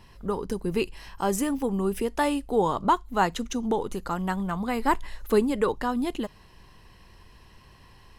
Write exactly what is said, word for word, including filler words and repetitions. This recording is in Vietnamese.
độ thưa quý vị. Ở riêng vùng núi phía Tây của Bắc và Trung Trung Bộ thì có nắng nóng gay gắt với nhiệt độ cao nhất là